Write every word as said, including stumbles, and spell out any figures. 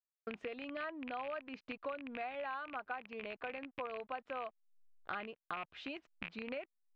कावन्सिलिंगांत नवो दिश्टिकोण मेळ्ळा म्हाका जिणे कडेन पळोवपाचो आनी आपशींच जिणेंत